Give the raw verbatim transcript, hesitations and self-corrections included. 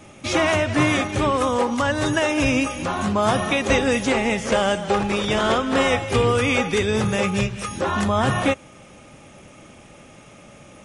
ये भी कोमल नहीं, माँ के दिल जैसा दुनिया में कोई दिल नहीं, माँ के